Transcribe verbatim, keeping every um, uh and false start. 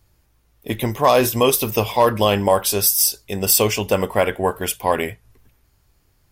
It comprised most of the hardline Marxists in the Social Democratic Workers' Party.